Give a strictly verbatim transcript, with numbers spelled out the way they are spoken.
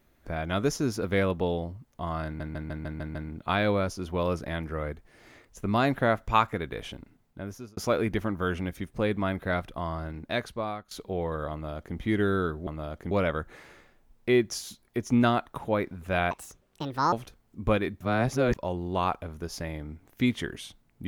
Pad. Now this is available on iOS as well as Android. It's the Minecraft Pocket Edition. Now this is a slightly different version. If you've played Minecraft on Xbox or on the computer or on the whatever, it's it's not quite that involved, but it has a lot of the same features.